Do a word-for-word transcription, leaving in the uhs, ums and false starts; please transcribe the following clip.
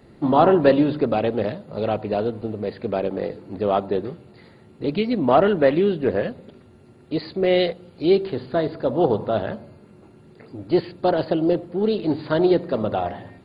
Moral values के बारे में है, अगर आप इजाज़त दूं तो मैं इसके बारे में जवाब दे दूं। देखिए जी, मॉरल वैल्यूज़ जो है इसमें एक हिस्सा इसका वो होता है जिस पर असल में पूरी इंसानियत का मदार है।